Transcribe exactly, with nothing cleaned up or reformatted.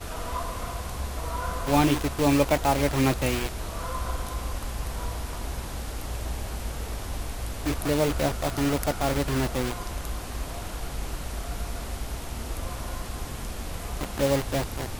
One eighty two हम लोग का टारगेट होना चाहिए। इस लेवल के आसपास हम लोग का टारगेट होना चाहिए। इस लेवल के आसपास